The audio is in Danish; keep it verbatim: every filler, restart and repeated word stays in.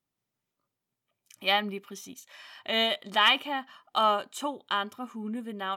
Ja, lige præcis. Øh, Laika og to andre hunde ved navn